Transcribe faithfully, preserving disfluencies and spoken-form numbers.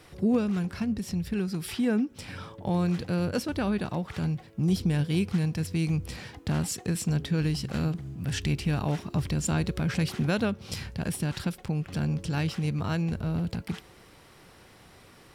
Ruhe, man kann ein bisschen philosophieren und äh, es wird ja heute auch dann nicht mehr regnen, deswegen das ist natürlich, äh, steht hier auch auf der Seite bei schlechtem Wetter, da ist der Treffpunkt dann gleich nebenan, äh, da gibt